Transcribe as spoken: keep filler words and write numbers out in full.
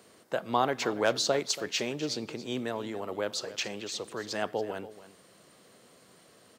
that monitor websites for changes and can email you when a website changes. So for example, when